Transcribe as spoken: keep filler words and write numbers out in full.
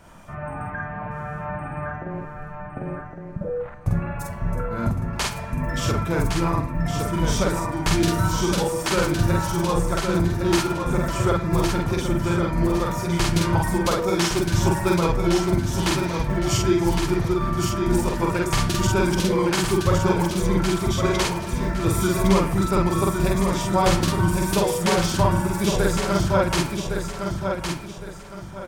Ich hab keinen Plan, ich hab keine Scheiße, du redest dich schon auf Fällen. Hättest du was, gar keine Hilfe, was hat ich rappen, man kann Cash mit Wellen, Monatshilfen. Mach so weiter, ich stell dich auf deiner Boden, ich auf deiner Boden. Schläge und Dritte, die Schläge ist aber rechts. Ich stell dich nur noch nicht so weiter und ich sing dich schlecht. Das ist nur ein Freestyle, muss das hängen, mein Schwein. Du hängst aus wie ein Schwamm, mit Geschlechtskrankheit, mit Geschlechtskrankheit, mit Geschlechtskrankheit.